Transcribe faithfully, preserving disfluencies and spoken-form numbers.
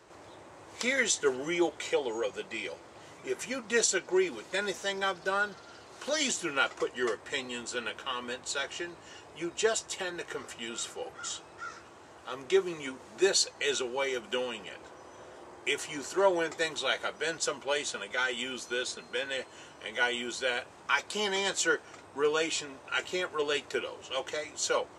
Here's the real killer of the deal. If you disagree with anything I've done, please do not put your opinions in the comment section. You just tend to confuse folks. I'm giving you this as a way of doing it. If you throw in things like, I've been someplace and a guy used this and been there and a guy used that, I can't answer relation, I can't relate to those, okay? So